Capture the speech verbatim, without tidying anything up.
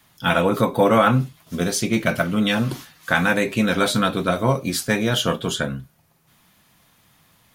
Aragoiko koroan, bereziki Katalunian, Kanarekin erlazionatutako hiztegia sortu zen.